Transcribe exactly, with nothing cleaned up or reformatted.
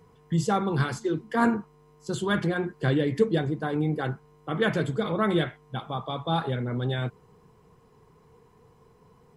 bisa menghasilkan sesuai dengan gaya hidup yang kita inginkan. Tapi ada juga orang yang enggak apa-apa, yang namanya